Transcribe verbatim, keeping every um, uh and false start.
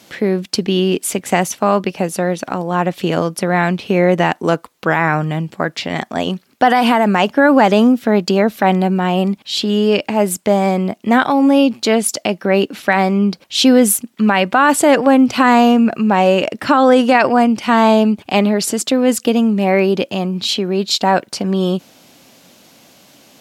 prove to be successful because there's a lot of fields around here that look brown, unfortunately. But I had a micro wedding for a dear friend of mine. She has been not only just a great friend, she was my boss at one time, my colleague at one time, and her sister was getting married, and she reached out to me.